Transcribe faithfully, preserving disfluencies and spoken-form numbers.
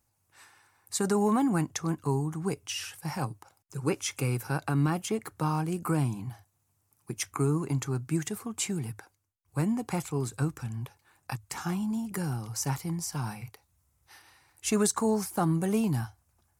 So the woman went to an old witch for help. The witch gave her a magic barley grain, which grew into a beautiful tulip. When the petals opened, a tiny girl sat inside. She was called Thumbelina,